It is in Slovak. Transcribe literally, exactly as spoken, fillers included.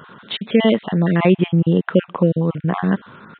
Určite sa nájde niekoľko z nás,